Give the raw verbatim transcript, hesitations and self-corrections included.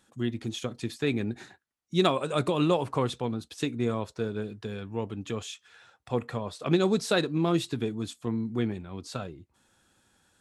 really constructive thing. And, you know, I, I got a lot of correspondence, particularly after the, the Rob and Josh podcast. I mean, I would say that most of it was from women, I would say.